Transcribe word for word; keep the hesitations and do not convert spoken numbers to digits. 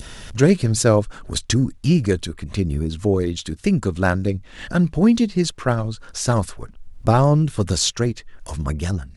Drake himself was too eager to continue his voyage to think of landing, and pointed his prows southward, bound for the Strait of Magellan.